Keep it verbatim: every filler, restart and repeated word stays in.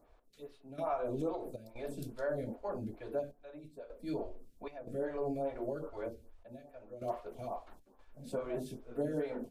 it's not a little thing. This is very important because that, that eats that fuel. We have very little money to work with, and that comes right off the top. So it's very important